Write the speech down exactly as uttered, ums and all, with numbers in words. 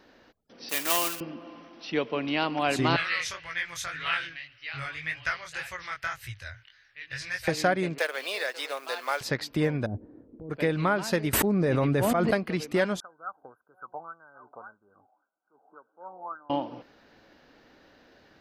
Se non ci opponiamo al mal, si no nos oponemos al mal, lo alimentamos de forma tácita. Es necesario intervenir allí donde el mal se extienda, porque el mal se difunde donde faltan cristianos audazos que se opongan con el bien.